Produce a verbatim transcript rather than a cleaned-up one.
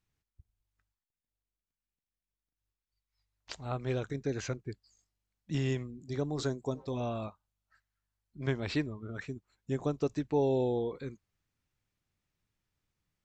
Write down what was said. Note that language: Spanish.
Ah, mira, qué interesante. Y mm, digamos en cuanto a, me imagino, me imagino. Y en cuanto a tipo, en-